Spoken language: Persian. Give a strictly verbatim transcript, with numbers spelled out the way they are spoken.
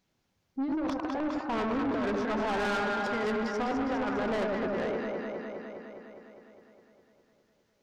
یه دختر خانوم داره شوهرم که امسال اول ابتدایی